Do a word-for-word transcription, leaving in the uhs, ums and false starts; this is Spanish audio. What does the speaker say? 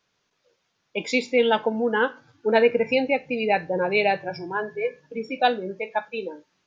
Existe en la comuna una decreciente actividad ganadera trashumante, principalmente caprina.